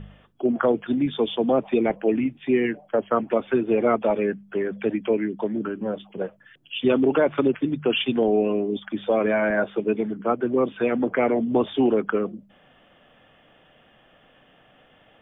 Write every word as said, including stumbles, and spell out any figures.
cum că au trimis o somație la poliție ca să amplaseze radare pe teritoriul comunei noastre. Și i-am rugat să ne trimită și nouă scrisoarea aia să vedem într-adevăr, să ia măcar o măsură că